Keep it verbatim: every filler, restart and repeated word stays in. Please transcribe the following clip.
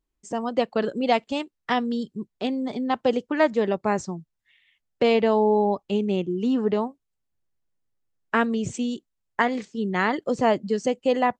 Estamos de acuerdo. Mira que a mí en, en la película yo lo paso, pero en el libro, a mí sí, al final, o sea, yo sé que la